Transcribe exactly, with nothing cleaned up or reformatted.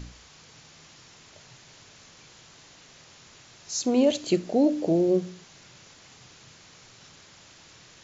смерти ку ку